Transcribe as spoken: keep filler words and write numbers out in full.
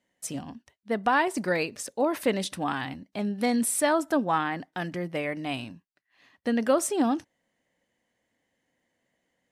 that buys grapes or finished wine and then sells the wine under their name. The negociant